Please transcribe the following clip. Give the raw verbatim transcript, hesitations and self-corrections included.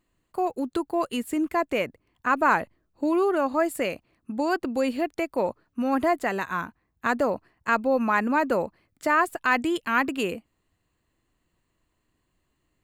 ᱠᱚ ᱩᱛᱩ ᱠᱚ ᱤᱥᱤᱱ ᱠᱟᱛᱮᱫ ᱟᱵᱟᱨ ᱦᱩᱲᱩ ᱨᱚᱦᱚᱭ ᱥᱮ ᱵᱟᱹᱫᱽ ᱵᱟᱹᱭᱦᱟᱹᱲ ᱛᱮᱠᱚ ᱢᱚᱸᱦᱰᱟ ᱪᱟᱞᱟᱜᱼᱟ ᱾ ᱟᱫᱚ ᱟᱵᱚ ᱢᱟᱱᱣᱟ ᱫᱚ ᱪᱟᱥ ᱟᱹᱰᱤ ᱟᱸᱴ ᱜᱮ